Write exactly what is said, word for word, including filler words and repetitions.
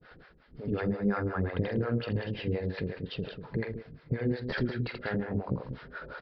Joining on my Telegram channel here is the picture. Okay, here is three sixty-five number.